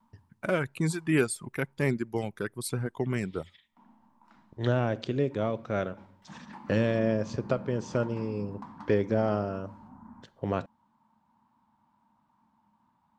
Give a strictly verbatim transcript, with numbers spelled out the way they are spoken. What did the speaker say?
É, quinze dias. O que é que tem de bom? O que é que você recomenda? Ah, que legal, cara. É, você tá pensando em pegar uma